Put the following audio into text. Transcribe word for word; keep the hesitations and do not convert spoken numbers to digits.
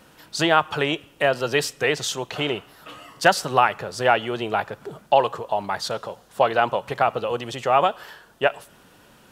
they are playing at this state through killing, just like they are using like Oracle or MySQL. For example, pick up the O D B C driver. Yeah,